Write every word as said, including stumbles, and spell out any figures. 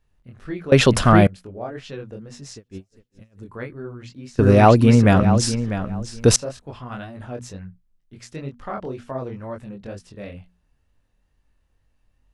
In pre-glacial times, the watershed of the Mississippi and of the great rivers east of the Allegheny Mountains, the Susquehanna and Hudson, extended probably farther north than it does today.